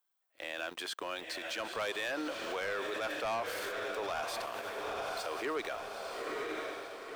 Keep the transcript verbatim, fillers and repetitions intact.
And I'm just going to jump right in where we left off the last time. So here we go.